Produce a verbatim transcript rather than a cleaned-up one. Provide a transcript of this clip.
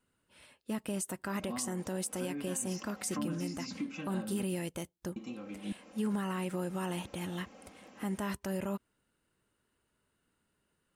Jakeesta kahdeksantoista jakeeseen kaksikymmentä on kirjoitettu: Jumala ei voi valehdella. Hän tahtoi rohkeutta.